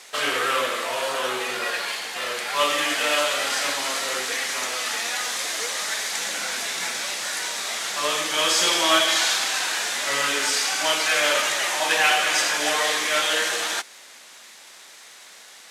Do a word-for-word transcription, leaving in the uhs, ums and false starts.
I love you both so much. I really just want to have all the happiness in the world together.